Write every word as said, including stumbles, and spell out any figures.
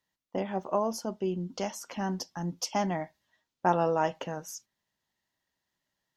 There have also been descant and tenor balalaikas.